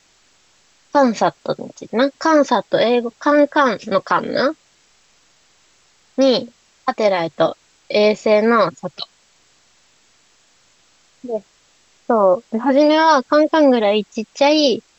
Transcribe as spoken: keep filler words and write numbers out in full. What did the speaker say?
コンサートについてな。コンサート、英語、カンカンのカンなに、サテライト、衛星の里。で、そう。で初めはカンカンぐらいちっちゃい